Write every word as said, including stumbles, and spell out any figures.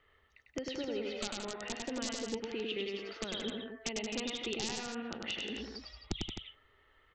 This release brought more customizable features to Clone, and enhanced the add-on functions.